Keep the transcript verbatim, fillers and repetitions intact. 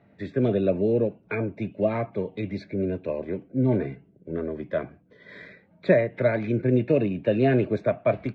Il sistema del lavoro antiquato e discriminatorio non è una novità. C'è tra gli imprenditori italiani questa particolarità